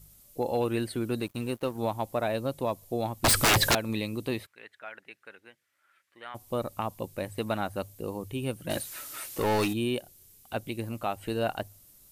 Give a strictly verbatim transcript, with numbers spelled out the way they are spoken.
को और reels video देखेंगे तब वहाँ पर आएगा, तो आपको वहाँ पे स्क्रैच कार्ड मिलेंगे। तो स्क्रैच कार्ड देख करके तो यहाँ पर आप पैसे बना सकते हो। ठीक है फ्रेंड्स, तो ये एप्लीकेशन काफ़ी ज़्यादा